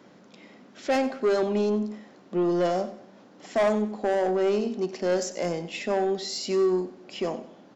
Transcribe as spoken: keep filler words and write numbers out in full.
Frank Wilmin Brewer, Fang Kuo Wei Nicholas and Cheong Siew Keong.